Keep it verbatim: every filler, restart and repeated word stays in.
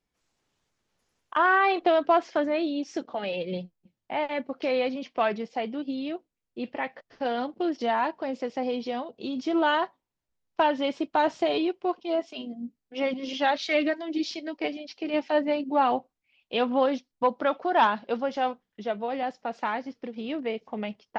Ah, então eu posso fazer isso com ele. É, porque aí a gente pode sair do Rio, ir para Campos já, conhecer essa região e de lá fazer esse passeio, porque assim, já, já chega no destino que a gente queria fazer igual. Eu vou, vou procurar, eu vou já, já vou olhar as passagens para o Rio, ver como é que